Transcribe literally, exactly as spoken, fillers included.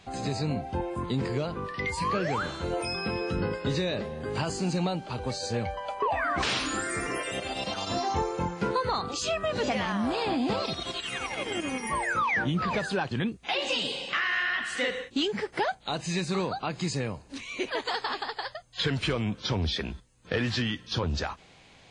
붓은 잉크가 색깔별로. 이제 다 쓴 색만 바꿔 쓰세요. 어머, 실물보다 낫네. 잉크값을 아끼는 엘지 아트젯. 잉크값? 아트젯으로 아끼세요. 챔피언 정신 엘지전자.